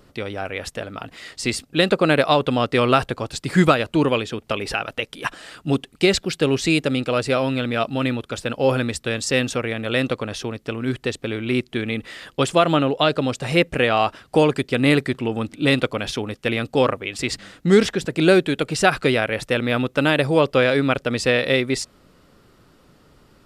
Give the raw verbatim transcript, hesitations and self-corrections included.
järjestelmään. Siis lentokoneiden automaatio on lähtökohtaisesti hyvä ja turvallisuutta lisäävä tekijä, mutta keskustelu siitä, minkälaisia ongelmia monimutkaisten ohjelmistojen, sensorien ja lentokonesuunnittelun yhteispelyyn liittyy, niin olisi varmaan ollut aikamoista hepreaa kolmekymmentä- ja neljäkymmentäluvun lentokonesuunnittelijan korviin. Siis myrskystäkin löytyy toki sähköjärjestelmiä, mutta näiden huoltoon ja ymmärtämiseen ei vissi